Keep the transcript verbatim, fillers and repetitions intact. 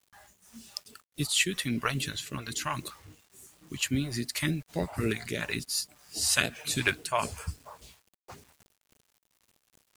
Its shooting branches from the trunk, which means it can't properly get its sap to the top.